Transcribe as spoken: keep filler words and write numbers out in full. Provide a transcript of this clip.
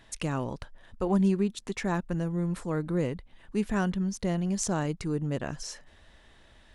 scowled, but when he reached the trap in the room floor grid, we found him standing aside to admit us.